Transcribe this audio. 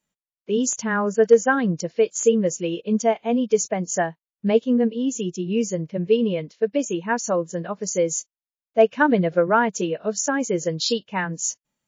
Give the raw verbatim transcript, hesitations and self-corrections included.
These towels are designed to fit seamlessly into any dispenser, making them easy to use and convenient for busy households and offices. They come in a variety of sizes and sheet counts.